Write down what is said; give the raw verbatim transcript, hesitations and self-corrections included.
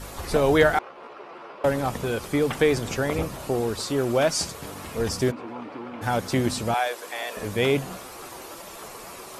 So we are starting off the field phase of training for SERE West, where the students are going to learn how to survive and evade